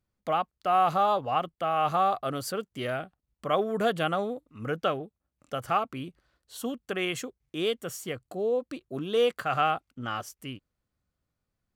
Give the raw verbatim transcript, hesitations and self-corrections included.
प्राप्ताः वार्ताः अनुसृत्य प्रौढजनौ मृतौ, तथापि सूत्रेषु एतस्य कोऽपि उल्लेखः नास्ति।